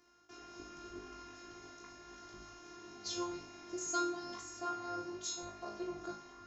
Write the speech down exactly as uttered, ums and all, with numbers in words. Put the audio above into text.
джой ты самая самая лучшая подруга